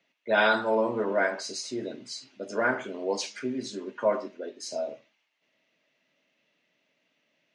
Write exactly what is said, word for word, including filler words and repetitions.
Gan no longer ranks students, but the ranking was previously recorded by the silo.